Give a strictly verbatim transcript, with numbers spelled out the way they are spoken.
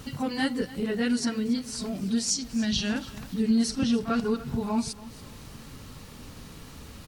Les promenades et la dalle aux Ammonites sont deux sites majeurs de l'UNESCO Géoparc de Haute-Provence.